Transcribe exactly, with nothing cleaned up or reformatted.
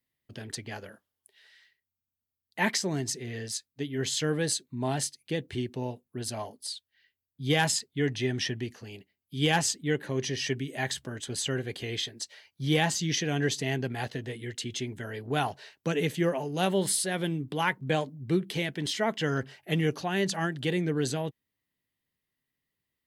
them together. Excellence is that your service must get people results. Yes, your gym should be clean. Yes, your coaches should be experts with certifications. Yes, you should understand the method that you're teaching very well. But if you're a level seven black belt boot camp instructor and your clients aren't getting the results